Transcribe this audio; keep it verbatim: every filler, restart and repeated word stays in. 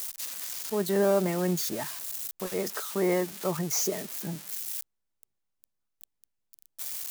我觉得没问题啊，我也我也都很闲，嗯。